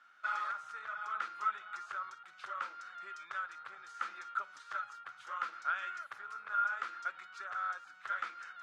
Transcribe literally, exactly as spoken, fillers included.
I say I run it, run it, cause I'm in control. Hypnotic, Hennessy, a couple shots of Patron. I ain't you feeling nice, I get your eyes a cane.